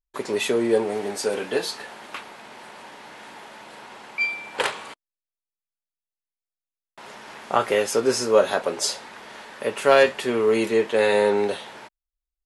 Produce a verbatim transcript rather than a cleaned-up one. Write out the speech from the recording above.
Quickly show you I'm going to insert a disc. Okay, so this is what happens. I tried to read it and